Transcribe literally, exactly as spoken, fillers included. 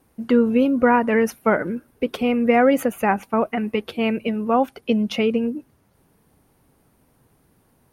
Duveen Brothers firm became very successful and became involved in trading.